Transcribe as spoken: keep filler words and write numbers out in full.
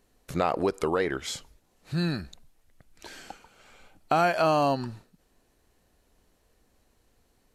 if not with the Raiders. Hmm. I um.